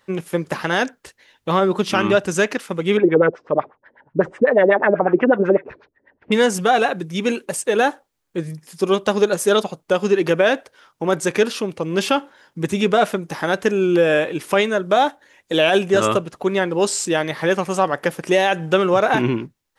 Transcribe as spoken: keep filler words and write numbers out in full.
في امتحانات لو هو ما بيكونش عندي امم وقت اذاكر فبجيب الاجابات الصراحه. بس لا يعني انا بعد كده بذاكر. في ناس بقى لا بتجيب الاسئله، تروح تاخد الاسئله تحط تاخد الاجابات وما تذاكرش ومطنشه. بتيجي بقى في امتحانات ال- الفاينل بقى، العيال دي يا اسطى اه. بتكون يعني بص يعني حالتها تصعب على الكافه، تلاقيها قاعد قدام الورقه